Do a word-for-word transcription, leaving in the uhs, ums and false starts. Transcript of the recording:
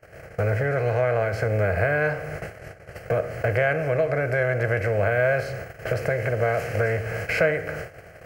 and a few little highlights in the hair. But again, we're not going to do individual hairs, just thinking about the shape